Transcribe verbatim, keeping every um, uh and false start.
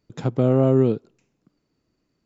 Canberra Road